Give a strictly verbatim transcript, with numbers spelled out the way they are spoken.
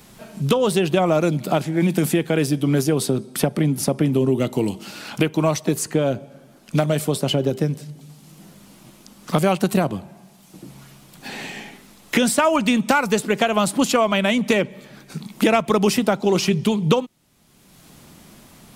douăzeci de ani la rând ar fi venit în fiecare zi Dumnezeu să se aprind, să aprindă un rug acolo. Recunoașteți că n-ar mai fost așa de atent? Avea altă treabă. Când Saul din Tars, despre care v-am spus ceva mai înainte, era prăbușit acolo și Domnul